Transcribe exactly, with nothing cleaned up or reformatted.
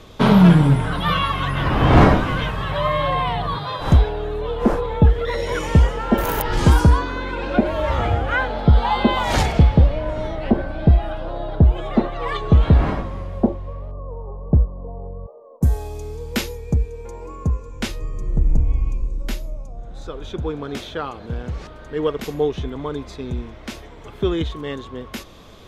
What's up? It's your boy Money Sha, man. Mayweather Promotion, the Money Team, Affiliation Management.